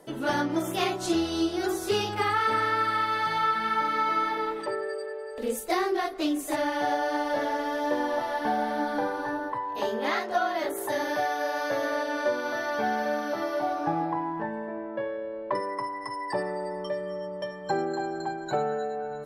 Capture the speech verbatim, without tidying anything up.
Vamos quietinhos ficar, prestando atenção em adoração.